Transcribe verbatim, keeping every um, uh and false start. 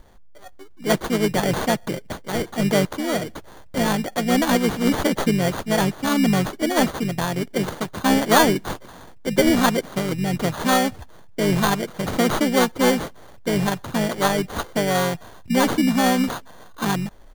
let's really dissect it, right, and go through it. And when I was researching this, what I found the most interesting about it is for client rights, they have it for mental health, they have it for social workers, they have client rights for nursing homes. Um,